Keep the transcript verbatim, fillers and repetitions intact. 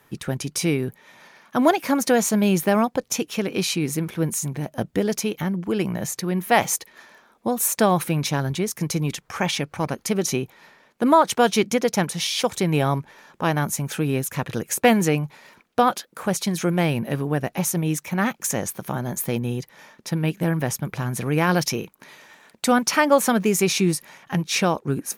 twenty-two. And when it comes to S M Es, there are particular issues influencing their ability and willingness to invest. While staffing challenges continue to pressure productivity, the March budget did attempt a shot in the arm by announcing three years capital expensing, but questions remain over whether S M Es can access the finance they need to make their investment plans a reality. To untangle some of these issues and chart routes